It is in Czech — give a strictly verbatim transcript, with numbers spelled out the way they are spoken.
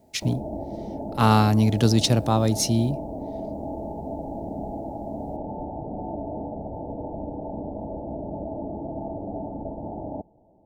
a někdy dost vyčerpávající.